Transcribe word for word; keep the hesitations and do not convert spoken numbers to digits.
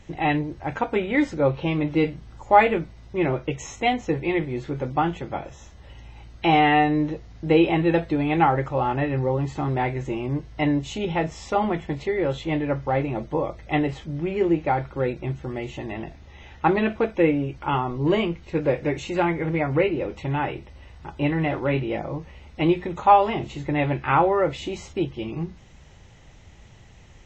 and a couple of years ago came and did quite a, you know, extensive interviews with a bunch of us. And they ended up doing an article on it in Rolling Stone magazine, and she had so much material, she ended up writing a book, and it's really got great information in it. I'm going to put the um, link to the, the she's going to be on radio tonight, uh, internet radio, and you can call in. She's going to have an hour of she speaking,